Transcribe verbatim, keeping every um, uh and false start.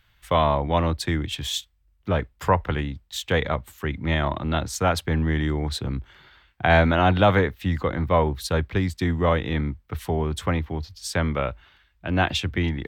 far, one or two which just like properly straight up freak me out, and that's that's been really awesome. Um, and I'd love it if you got involved. So please do write in before the twenty-fourth of December, and that should be